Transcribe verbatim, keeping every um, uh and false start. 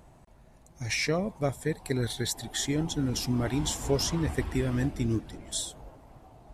Això va fer que les restriccions en els submarins fossin efectivament inútils.